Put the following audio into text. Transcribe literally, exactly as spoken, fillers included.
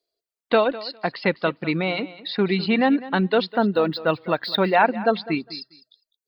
Tots, excepte el primer, s'originen en dos tendons del flexor llarg dels dits.